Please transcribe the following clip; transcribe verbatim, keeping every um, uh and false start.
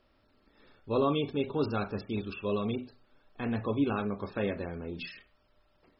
Valamint még hozzátesz Jézus valamit, ennek a világnak a fejedelme is.